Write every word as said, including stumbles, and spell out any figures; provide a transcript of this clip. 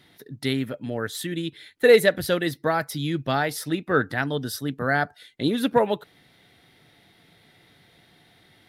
Dave Morisuti. Today's episode is brought to you by Sleeper. Download the Sleeper app and use the promo code